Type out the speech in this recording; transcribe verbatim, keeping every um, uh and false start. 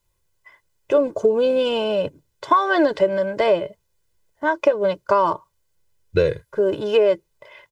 좀 고민이 처음에는 됐는데, 생각해보니까, 네. 그, 이게